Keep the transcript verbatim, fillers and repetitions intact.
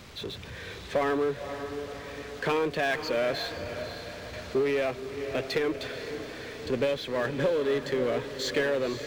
So farmer contacts us. We uh, attempt to the best of our ability to uh, scare them